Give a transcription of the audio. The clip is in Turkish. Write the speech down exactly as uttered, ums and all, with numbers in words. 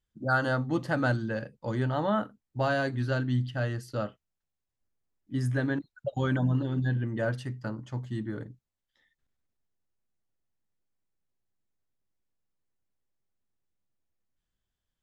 Yani bu temelli oyun ama baya güzel bir hikayesi var. İzlemeni, oynamanı öneririm gerçekten. Çok iyi bir oyun.